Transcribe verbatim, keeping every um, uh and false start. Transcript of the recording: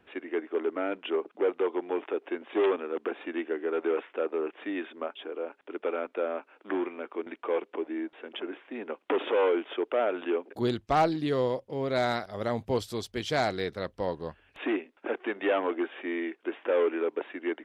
Basilica di Colle Maggio guardò con molta attenzione la basilica che era devastata dal sisma, c'era preparata l'urna con il corpo di San Celestino, posò il suo palio. Quel palio ora avrà un posto speciale tra poco? Sì, attendiamo che si restauri la basilica di